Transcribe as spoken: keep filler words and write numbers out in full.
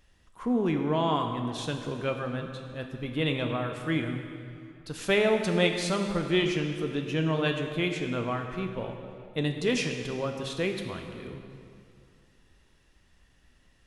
cruelly wrong in the central government at the beginning of our freedom to fail to make some provision for the general education of our people, in addition to what the states might do.